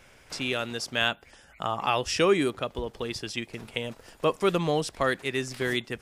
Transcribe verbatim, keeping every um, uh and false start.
on this map. Uh, I'll show you a couple of places you can camp, but for the most part, it is very difficult